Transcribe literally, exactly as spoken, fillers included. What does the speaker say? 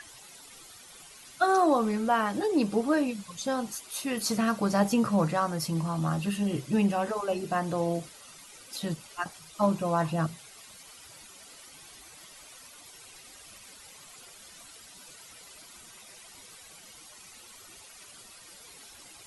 嗯，我明白。那你不会有像去其他国家进口这样的情况吗？就是因为你知道肉类一般都是澳洲啊这样。